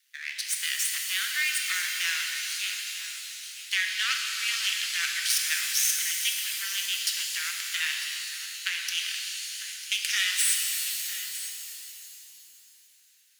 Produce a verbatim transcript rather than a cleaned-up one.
Just this, the boundaries are about you. They're not really about your spouse. And I think we really need to adopt that idea. Because